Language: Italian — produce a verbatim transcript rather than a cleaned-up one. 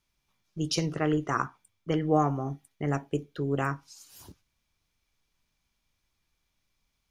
di centralità dell'uomo nella pittura.